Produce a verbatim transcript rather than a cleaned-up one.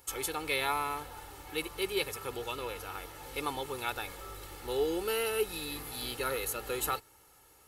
取消登記啊！呢啲呢啲嘢其實佢冇講到，其實係起碼冇判額定，冇咩意義㗎。其實對策。